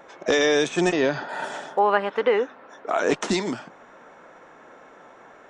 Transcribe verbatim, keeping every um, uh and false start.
Eh, tjugonio. Och vad heter du? Kim.